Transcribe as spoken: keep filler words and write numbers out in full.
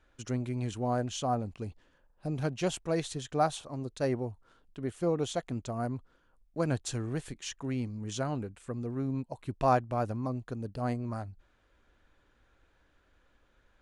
was drinking his wine silently, and had just placed his glass on the table to be filled a second time, when a terrific scream resounded from the room occupied by the monk and the dying man.